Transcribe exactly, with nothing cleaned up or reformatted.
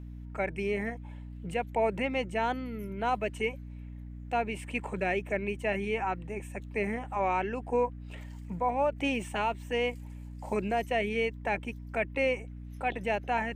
कर दिए हैं। जब पौधे में जान ना बचे तब इसकी खुदाई करनी चाहिए, आप देख सकते हैं। और आलू को बहुत ही हिसाब से खोदना चाहिए ताकि कटे कट जाता है